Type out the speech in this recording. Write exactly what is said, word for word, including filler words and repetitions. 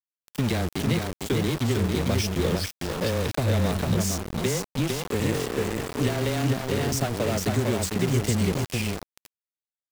geldiğini söyleyebilirim diye başlıyor e, kahramanımız ve bir e, ilerleyen e, sayfalarda görüyoruz ki bir yeteneği var.